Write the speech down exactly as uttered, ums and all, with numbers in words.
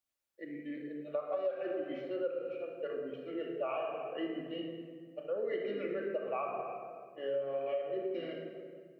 ان لو اي حد بيشتغل في شركه وبيشتغل كعامل في اي مكان، ان هو يتم المكتب العمل. لان انت